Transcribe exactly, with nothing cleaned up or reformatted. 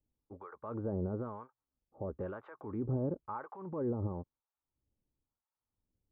उगडपाक जायना जावन हॉटेलाच्या कुडी भायर आडकोन पडलां हांव.